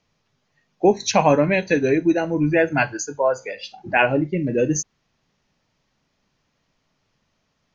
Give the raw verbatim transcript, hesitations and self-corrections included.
گفت چهارم ابتدایی بودم و روزی از مدرسه بازگشتم در حالی که مداد